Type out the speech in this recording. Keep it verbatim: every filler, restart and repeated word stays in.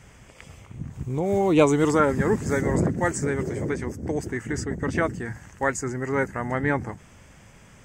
Но я замерзаю, у меня руки замерзли, пальцы замерзли, вот эти вот толстые флисовые перчатки, пальцы замерзают прям моментом.